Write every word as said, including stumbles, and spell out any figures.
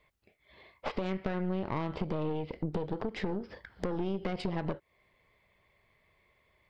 Stand firmly on today's biblical truth. Believe that you have the